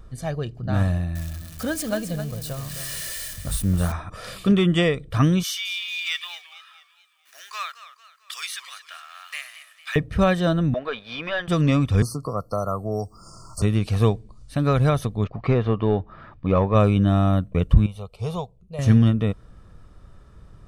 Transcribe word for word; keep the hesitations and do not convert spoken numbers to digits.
살고 있구나. 네. 그런 생각이 드는 거죠. 맞습니다. 근데 이제 당시에도 뭔가 더 있을 것 같다. 네. 발표하지 않은 뭔가 이면적 내용이 더 있을 것 같다라고 저희들이 계속 생각을 해왔었고 국회에서도 뭐 여가위나 외통위에서 계속 네. 질문했는데